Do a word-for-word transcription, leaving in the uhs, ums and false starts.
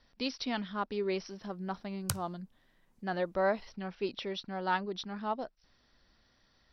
These two unhappy races have nothing in common, neither birth, nor features, nor language, nor habits.